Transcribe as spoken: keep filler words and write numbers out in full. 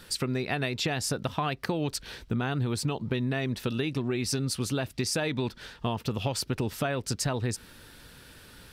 From the N H S at the High Court, the man who has not been named for legal reasons was left disabled after the hospital failed to tell his